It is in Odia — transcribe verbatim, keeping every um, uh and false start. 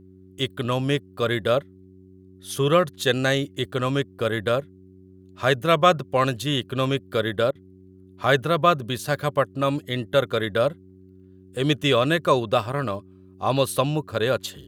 Economic corridor, Surat Chennai economic corridor, Hyderabad Panaji economic corridor, Hyderabad Visakhapatnam inter corridor, ଏମିତି ଅନେକ ଉଦାହରଣ ଆମ ସମ୍ମୁଖରେ ଅଛି ।